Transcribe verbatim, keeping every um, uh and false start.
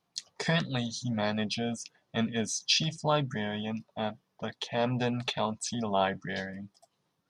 Currently he manages and is chief librarian at the Camden County Library.